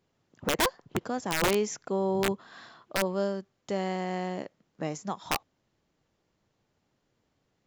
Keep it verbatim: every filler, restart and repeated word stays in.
weather because I always go over there where it's not hot